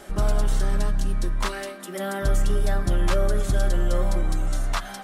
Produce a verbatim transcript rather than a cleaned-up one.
Bottles and I keep it quiet. Keep it on low ski, I'm the lowest of the lows.